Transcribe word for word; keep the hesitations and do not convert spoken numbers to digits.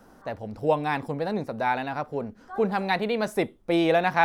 แต่ผมทวงงานคุณไปตั้งหนึ่งสัปดาห์แล้วนะครับคุณคุณทำงานที่นี่มาสิบปีแล้วนะครับ